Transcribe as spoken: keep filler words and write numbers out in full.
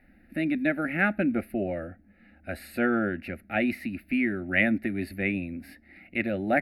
The thing had never happened before. A surge of icy fear ran through his veins. It electrified